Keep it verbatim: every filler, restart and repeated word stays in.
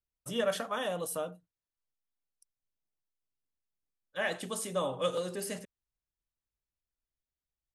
era chamar ela, sabe? É, tipo assim, não, eu, eu tenho certeza